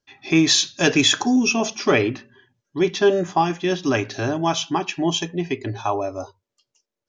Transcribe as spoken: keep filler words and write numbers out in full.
His A Discourse of Trade, written five years later, was much more significant, however.